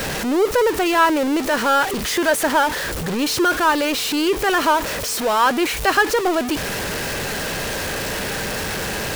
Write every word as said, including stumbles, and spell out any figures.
नूतनतया निर्मितः इक्षुरसः ग्रीष्मकाले शीतलः स्वादिष्टः च भवति।